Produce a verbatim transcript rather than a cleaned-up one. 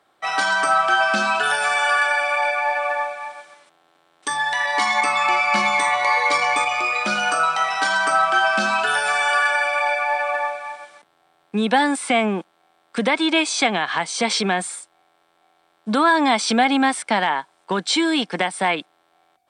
にばん線、下り列車が発車します。ドアが閉まりますからご注意ください。